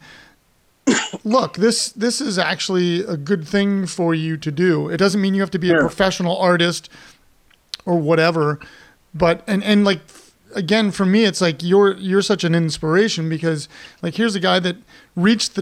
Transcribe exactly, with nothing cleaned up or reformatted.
look, this this is actually a good thing for you to do. It doesn't mean you have to be yeah. a professional artist or whatever, but and and like again for me, it's like you're you're such an inspiration because like here's a guy that reached the